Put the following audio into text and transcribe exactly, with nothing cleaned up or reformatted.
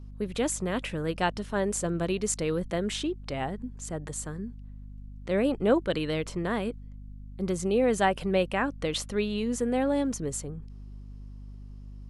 "We've just naturally got to find somebody to stay with them sheep, Dad," said the son. "There ain't nobody there tonight, and as near as I can make out there's three ewes and their lambs missing."